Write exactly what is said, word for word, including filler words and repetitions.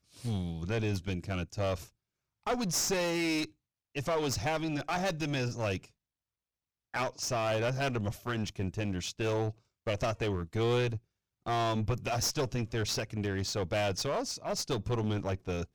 Ooh, that has been kind of tough. I would say if I was having the, I had them as like outside. I had them a fringe contender still, but I thought they were good. Um, but I still think their secondary is so bad. So I'll, I'll still put them in like the